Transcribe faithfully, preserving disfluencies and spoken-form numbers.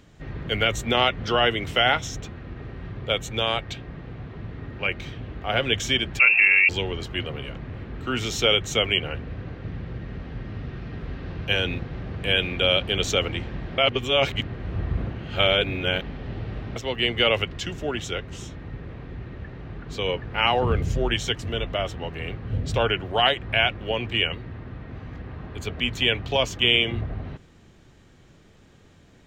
And that's not driving fast. That's not, like, I haven't exceeded ten miles over the speed limit yet. Cruise is set at seventy-nine. And, and uh, in a seventy. And that basketball game got off at two forty-six. So an hour and forty-six minute basketball game. Started right at one p m It's a B T N Plus game.